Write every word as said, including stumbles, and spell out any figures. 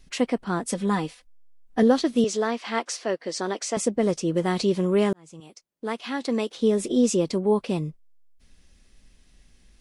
trickier parts of life. A lot of these life hacks focus on accessibility without even realizing it, like how to make heels easier to walk in.